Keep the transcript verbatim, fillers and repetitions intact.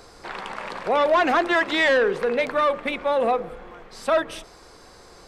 For one hundred years, the Negro people have searched